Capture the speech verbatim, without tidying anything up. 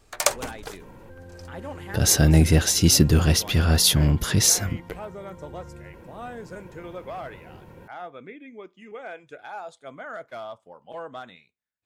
Grâce à un exercice de respiration très simple.